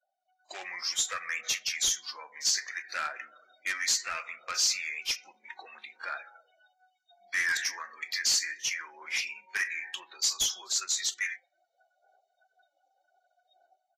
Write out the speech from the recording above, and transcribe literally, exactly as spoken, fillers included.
Como justamente disse o jovem secretário, eu estava impaciente por me comunicar. Desde o anoitecer de hoje, empreguei todas as forças espirituais